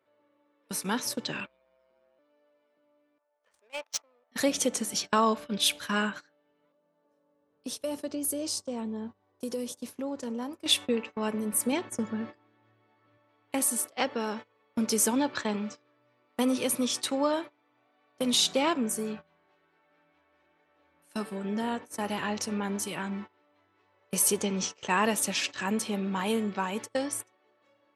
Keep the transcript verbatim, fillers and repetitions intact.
Was machst du da? Das Mädchen richtete sich auf und sprach: Ich werfe die Seesterne, die durch die Flut an Land gespült wurden, ins Meer zurück. Es ist Ebbe und die Sonne brennt. Wenn ich es nicht tue, dann sterben sie. Verwundert sah der alte Mann sie an. Ist dir denn nicht klar, dass der Strand hier meilenweit ist?